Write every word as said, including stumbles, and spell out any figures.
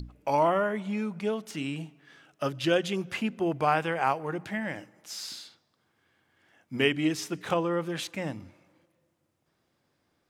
Are you guilty of judging people by their outward appearance? Maybe it's the color of their skin.